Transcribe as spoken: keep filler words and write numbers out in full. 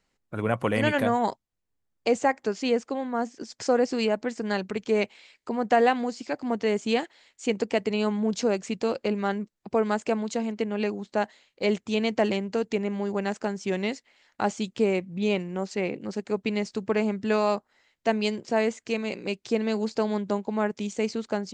¿Alguna No, no, polémica? no. Exacto, sí, es como más s- sobre su vida personal, porque como tal la música, como te decía, siento que ha tenido mucho éxito. El man, por más que a mucha gente no le gusta, él tiene talento, tiene muy buenas canciones, así que bien, no sé, no sé qué opines tú, por ejemplo, también, ¿sabes qué me, me- quién me gusta un montón como artista y sus canciones?